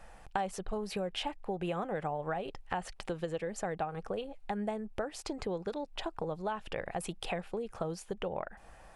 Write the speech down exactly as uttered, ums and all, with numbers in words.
"I suppose your check will be honored all right?" asked the visitor sardonically, and then burst into a little chuckle of laughter as he carefully closed the door.